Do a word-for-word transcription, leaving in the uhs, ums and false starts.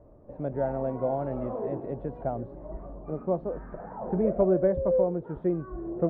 some adrenaline going, and you, it, it just comes. And of course, to me, probably the best performance we've seen from